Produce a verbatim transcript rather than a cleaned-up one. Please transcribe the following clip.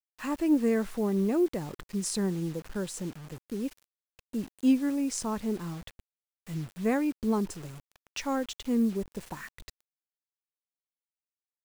Having therefore no doubt concerning the person of the thief, he eagerly sought him out, and very bluntly charged him with the fact.